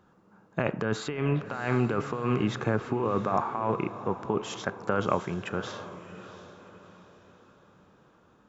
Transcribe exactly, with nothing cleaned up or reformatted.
At the same time, the firm is careful about how it approaches sectors of interest.